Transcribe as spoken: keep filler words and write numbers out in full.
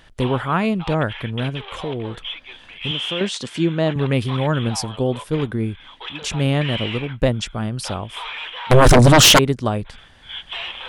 They were high and dark and rather cold. In the first, a few men were making ornaments of gold filigree, each man at a little bench by himself, and with a little shaded light.